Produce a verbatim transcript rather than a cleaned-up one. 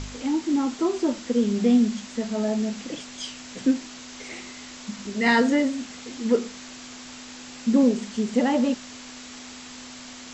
É um final tão surpreendente que você fala, não acredito. Às vezes, busque, você vai ver